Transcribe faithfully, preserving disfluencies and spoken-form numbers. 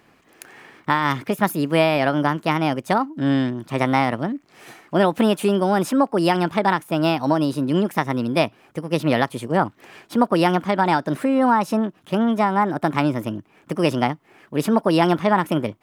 아, 크리스마스 이브에 여러분과 함께 하네요. 그쵸? 음, 잘 잤나요, 여러분? 오늘 오프닝의 주인공은 신목고 이 학년 팔 반 학생의 어머니이신 육육사사님인데 듣고 계시면 연락 주시고요. 신목고 이 학년 팔 반의 어떤 훌륭하신 굉장한 어떤 담임 선생님 듣고 계신가요? 우리 신목고 이 학년 팔 반 학생들